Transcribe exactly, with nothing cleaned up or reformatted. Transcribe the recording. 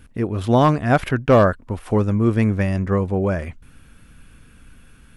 It was long after dark before the moving van drove away.